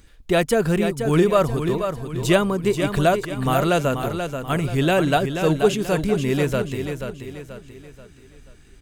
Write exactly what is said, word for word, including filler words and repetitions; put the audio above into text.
त्याच्या घरी गोळीबार होतो, ज्यामध्ये इखलाक मारला जातो आणि हिलालला चौकशीसाठी नेले जाते.